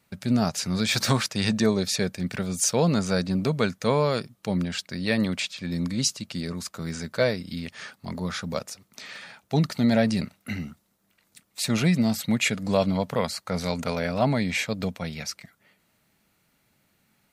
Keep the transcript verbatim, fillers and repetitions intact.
запинаться. Но за счет того, что я делаю все это импровизационно за один дубль, то помню, что я не учитель лингвистики и русского языка и могу ошибаться. Пункт номер один. «Всю жизнь нас мучает главный вопрос», — сказал Далай-лама еще до поездки.